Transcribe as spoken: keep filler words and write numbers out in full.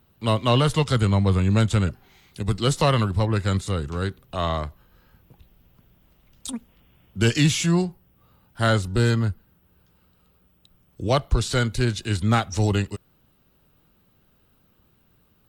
now, now let's look at the numbers, and you mentioned it. But let's start on the Republican side, right? Uh, the issue has been what percentage is not voting.